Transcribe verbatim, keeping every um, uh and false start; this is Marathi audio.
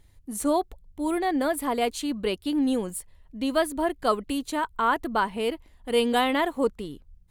झोप पूर्ण न झाल्याची ब्रेकिंग न्यूज दिवसभर कवटीच्या आतबाहेर रेंगाळणार होती.